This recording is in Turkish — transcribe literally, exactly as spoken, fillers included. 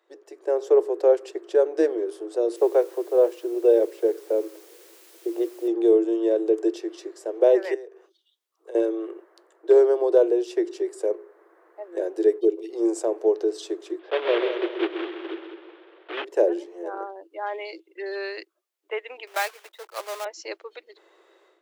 bittikten sonra fotoğraf çekeceğim demiyorsun. Sen sokak fotoğrafçılığı da yapacaksan, gittiğin gördüğün yerleri de çekeceksen, belki evet. e, dövme modelleri çekeceksen, evet. yani direkt böyle bir insan portresi çekeceksen bir tercih yani. Ya, yani e, dediğim gibi belki birçok alana şey yapabilirim.